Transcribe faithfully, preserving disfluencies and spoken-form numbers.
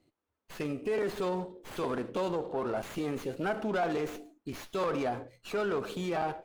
Se interesó sobre todo por las ciencias naturales, historia, geología